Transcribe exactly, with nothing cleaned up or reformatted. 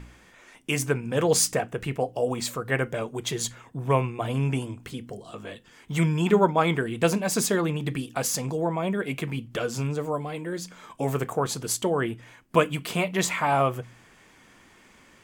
is the middle step that people always forget about, which is reminding people of it. You need a reminder. It doesn't necessarily need to be a single reminder. It can be dozens of reminders over the course of the story, but you can't just have